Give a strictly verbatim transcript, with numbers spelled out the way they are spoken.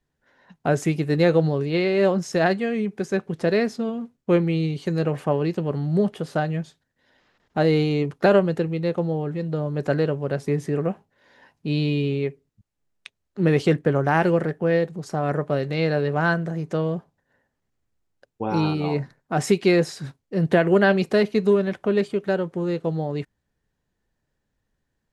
Así que tenía como diez once años y empecé a escuchar eso. Fue mi género favorito por muchos años. Ahí, claro, me terminé como volviendo metalero, por así decirlo. Y me dejé el pelo largo, recuerdo, usaba ropa de negra, de bandas y todo. Y Wow. así que es- entre algunas amistades que tuve en el colegio, claro, pude como